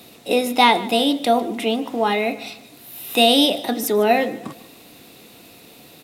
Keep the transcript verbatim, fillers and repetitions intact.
is that they don't drink water. They absorb